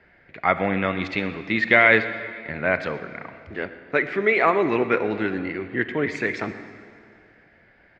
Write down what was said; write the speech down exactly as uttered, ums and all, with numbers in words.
I've only known these teams with these guys, and that's over now. Yeah. Like, for me, I'm a little bit older than you. You're twenty-six. I'm